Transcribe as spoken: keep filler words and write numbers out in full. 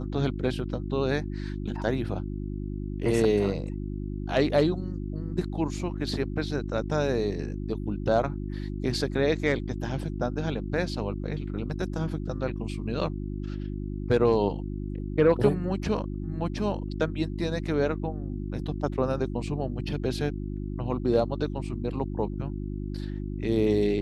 tanto es el precio, tanto es la tarifa. Eh, hay, hay un, un discurso que siempre se trata de, de ocultar, que se cree que el que estás afectando es a la empresa o al país, realmente estás afectando al consumidor. Pero creo que mucho, mucho también tiene que ver con estos patrones de consumo. Muchas veces nos olvidamos de consumir lo propio. Eh,